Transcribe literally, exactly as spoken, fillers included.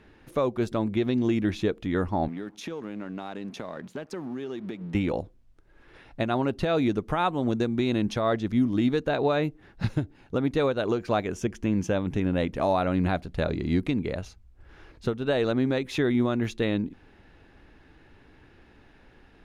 focused on giving leadership to your home. Your children are not in charge. That's a really big deal. And I want to tell you, the problem with them being in charge, if you leave it that way, let me tell you what that looks like at sixteen, seventeen, and eighteen. Oh, I don't even have to tell you. You can guess. So today, let me make sure you understand